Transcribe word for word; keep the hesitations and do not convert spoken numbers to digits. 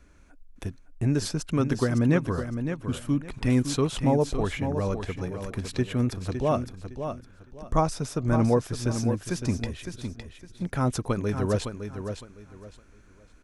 that in the system of the graminivora, whose food contains so small a portion relatively of the constituents of the blood, the process of metamorphosis in existing tissues, and consequently the rest